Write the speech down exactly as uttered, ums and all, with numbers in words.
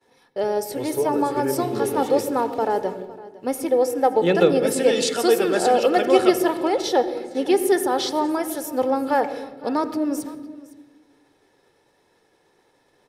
Сөйлесе алмаған соң қасына досын алып барады. Мәселе осында болып тұр негізінде. Сосын үміткерге сұрақ қойыншы, неге сіз ашыла алмайсыз Нұрланға ұнатуыңыз